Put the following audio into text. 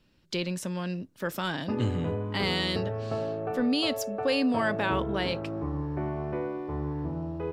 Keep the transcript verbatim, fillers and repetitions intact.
dating someone for fun. Mm-hmm. And for me, it's way more about like